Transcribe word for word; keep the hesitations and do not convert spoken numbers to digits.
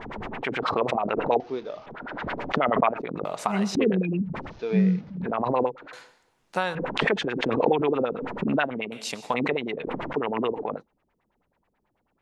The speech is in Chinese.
就是合法的、高贵的、正儿八经的法兰西人，对，两套都。但确实，整个欧洲的难民情况应该也不怎么乐观。